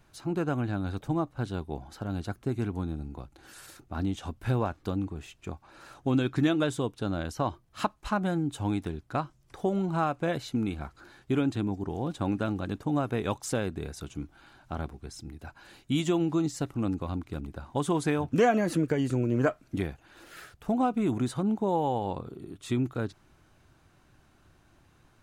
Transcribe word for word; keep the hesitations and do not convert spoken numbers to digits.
상대당을 향해서 통합하자고 사랑의 짝대기를 보내는 것 많이 접해왔던 것이죠. 오늘 그냥 갈 수 없잖아에서 합하면 정이 될까? 통합의 심리학 이런 제목으로 정당 간의 통합의 역사에 대해서 좀 알아보겠습니다. 이종근 시사평론가와 함께합니다. 어서 오세요. 네, 안녕하십니까. 이종근입니다. 예, 통합이 우리 선거 지금까지